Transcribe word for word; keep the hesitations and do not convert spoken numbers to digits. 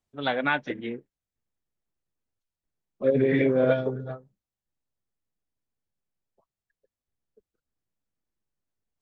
तो लगना चाहिए। अरे वाह।